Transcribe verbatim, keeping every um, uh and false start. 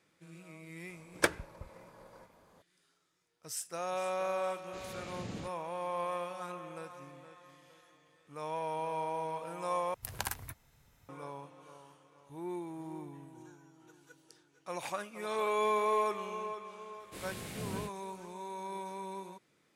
أستغفر الله الذي لا إله إلا هو الحي القيوم